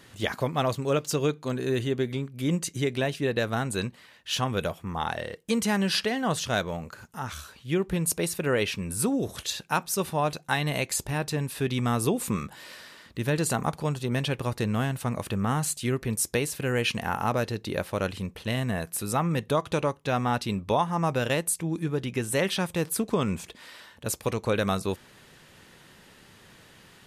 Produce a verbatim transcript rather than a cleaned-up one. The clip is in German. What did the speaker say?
Ja, kommt man aus dem Urlaub zurück und äh, hier beginnt hier gleich wieder der Wahnsinn. Schauen wir doch mal. Interne Stellenausschreibung. Ach, European Space Federation sucht ab sofort eine Expertin für die Marsofen. Die Welt ist am Abgrund und die Menschheit braucht den Neuanfang auf dem Mars. Die European Space Federation erarbeitet die erforderlichen Pläne. Zusammen mit Doktor Doktor Martin Borhammer berätst du über die Gesellschaft der Zukunft. Das Protokoll der Marsofen.